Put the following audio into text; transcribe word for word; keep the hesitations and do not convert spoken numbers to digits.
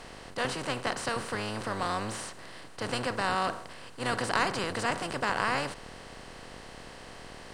Don't you think that's so freeing for moms to think about, you know, because I do, because I think about, I've